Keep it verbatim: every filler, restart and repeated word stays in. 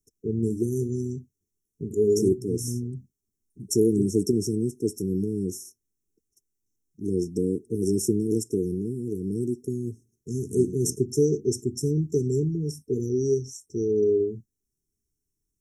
humillada. Sí, pues, sí, en los últimos años pues tenemos los do, las dos finales que ganó de América. Ah, escuché, escuché un tenemos por ahí, este,